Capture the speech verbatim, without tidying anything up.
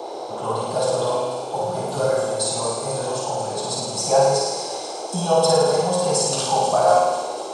gloritas fueron objeto de reflexión entre los confesos iniciales, y observemos que si comparamos